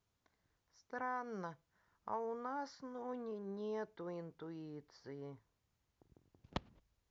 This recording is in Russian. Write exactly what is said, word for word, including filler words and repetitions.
странно а у нас ноне нету интуиции